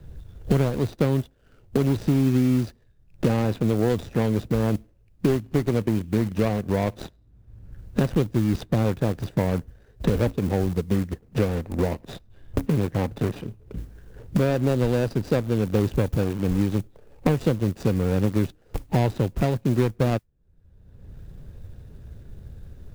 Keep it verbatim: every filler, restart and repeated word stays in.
What about the Stones? When you see these guys from the World's Strongest Man, they're picking up these big giant rocks. That's what the spider tack is for, to help them hold the big giant rocks in their competition. But nonetheless, it's something that baseball players have been using, or something similar. I think there's also Pelican grip bats.